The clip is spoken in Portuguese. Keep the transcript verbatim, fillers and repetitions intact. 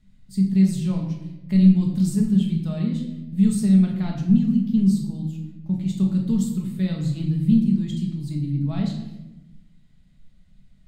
Em treze jogos, carimbou trezentas vitórias, viu serem marcados mil e quinze golos, conquistou catorze troféus e ainda vinte e dois títulos individuais.